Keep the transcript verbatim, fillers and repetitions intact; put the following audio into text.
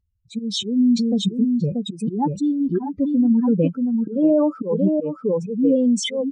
中就任した主席で、ジアッキーに監督の下で、プレーオフを経て、セリエに勝利。